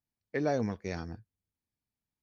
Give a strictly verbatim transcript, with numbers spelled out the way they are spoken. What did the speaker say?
إلى يوم القيامة.